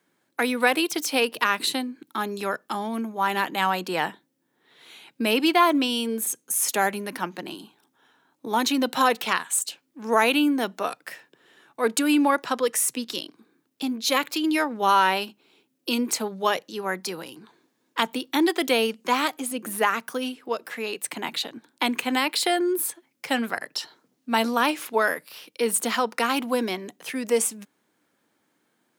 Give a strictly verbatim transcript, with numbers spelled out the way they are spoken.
Are you ready to take action on your own Why Not Now idea? Maybe that means starting the company, launching the podcast, writing the book, or doing more public speaking, injecting your why into what you are doing. At the end of the day, that is exactly what creates connection. And connections convert. My life work is to help guide women through this